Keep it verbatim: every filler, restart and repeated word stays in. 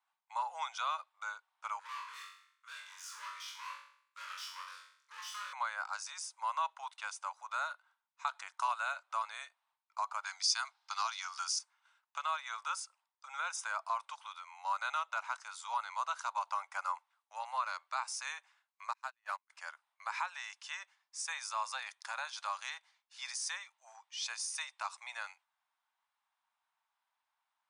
Ma onca به مای عزیز مانا پودکست خوده حقیقاله دانی akademisyen Pınar Yıldız. Pınar Yıldız üniversiteye Artuklu'du manena der hakkı zuanı mada xebatan kenam. Ve mare bahsi mahalliyan bikir. Mahalli ki sey zazayı Qerec dağı hirsey u şessey tahminen